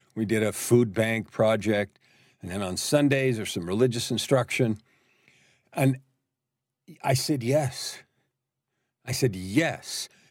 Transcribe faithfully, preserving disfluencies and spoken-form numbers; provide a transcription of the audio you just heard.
We did a food bank project. And then on Sundays, there's some religious instruction. And I said yes. I said yes.